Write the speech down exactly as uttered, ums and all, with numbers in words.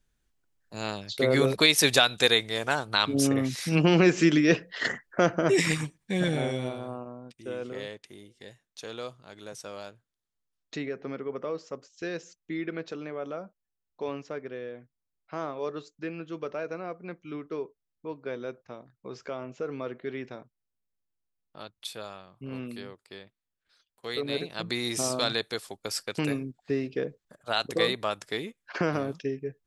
हाँ, क्योंकि चलो। उनको ही सिर्फ जानते रहेंगे ना नाम से। हम्म इसीलिए। हाँ, ठीक चलो। है ठीक है, चलो अगला सवाल। ठीक है, तो मेरे को बताओ सबसे स्पीड में चलने वाला कौन सा ग्रह है। हाँ, और उस दिन जो बताया था ना आपने प्लूटो, वो गलत था। उसका आंसर मरक्यूरी था। अच्छा, ओके हम्म ओके, कोई तो मेरे नहीं, को, अभी इस हाँ। वाले पे फोकस करते हैं। हम्म ठीक है, रात बताओ। गई बात गई। हाँ हाँ, ठीक है।